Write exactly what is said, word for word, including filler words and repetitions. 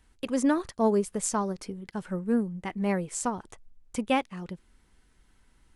It was not always the solitude of her room that Mary sought to get out of.